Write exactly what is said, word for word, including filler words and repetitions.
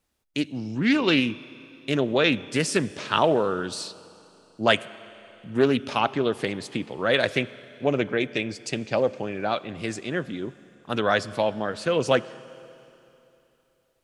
it really, in a way, disempowers like really popular, famous people, right? I think one of the great things Tim Keller pointed out in his interview on The Rise and Fall of Mars Hill is like,